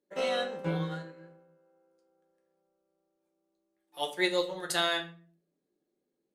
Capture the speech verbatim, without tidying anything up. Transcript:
and one. All three of those one more time.